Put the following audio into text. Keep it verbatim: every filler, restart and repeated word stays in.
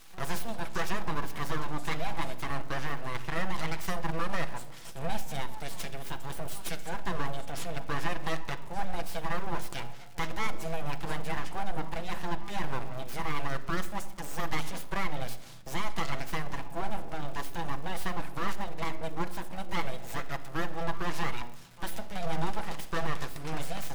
О заслугах пожарного рассказал его коллега, ветеран пожарной охраны Александр Монахов. Вместе в тысяча девятьсот восемьдесят четвёртом они тушили пожар на Окольной в Североуральске. Тогда отделение командира Конева приехало первым, невзирая на опасность, с задачей справились. За это Александр Конев был удостоен одной из самых важных для огнеборцев медалей за отвагу на пожаре. Поступление новых экспонатов в музей